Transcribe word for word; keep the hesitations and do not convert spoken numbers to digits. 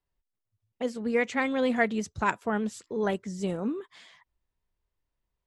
is we are trying really hard to use platforms like Zoom